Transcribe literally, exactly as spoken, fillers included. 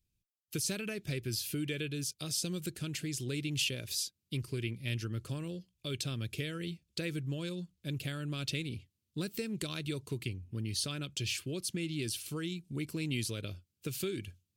The Saturday paper's food editors are some of the country's leading chefs, including Andrew McConnell, Otama Carey, David Moyle, and Karen Martini. Let them guide your cooking when you sign up to Schwartz Media's free weekly newsletter, The Food.